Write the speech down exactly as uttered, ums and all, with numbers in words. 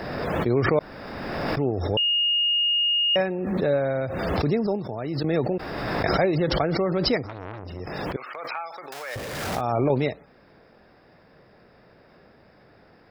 比如说入伙。呃，普京总统啊一直没有公，还有一些传说说健康问题，比如说他会不会啊、呃、露面。